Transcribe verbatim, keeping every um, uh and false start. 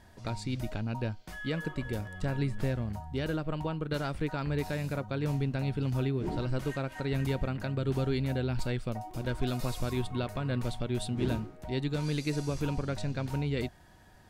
lokasi di Kanada. Yang ketiga, Charlize Theron. Dia adalah perempuan berdarah Afrika Amerika yang kerap kali membintangi film Hollywood. Salah satu karakter yang dia perankan baru-baru ini adalah Cypher pada film Fast Furious delapan dan Fast Furious sembilan. Dia juga memiliki sebuah film production company yaitu